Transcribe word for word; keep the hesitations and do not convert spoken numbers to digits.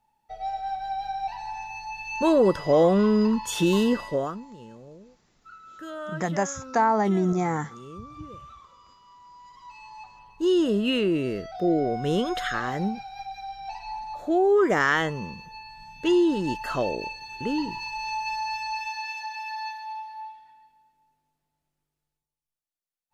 Да достала меня.